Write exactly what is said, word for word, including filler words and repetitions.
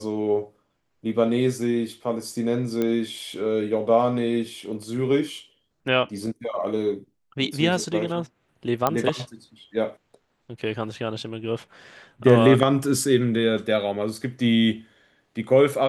so libanesisch, palästinensisch, äh, jordanisch und syrisch. Ja. Die sind ja alle Wie, wie ziemlich hast das du die Gleiche. genannt? Levantisch? Levantisch, ja. Okay, kann ich gar nicht im Begriff. Der Aber Levant ist eben der, der Raum. Also es gibt die, die Golf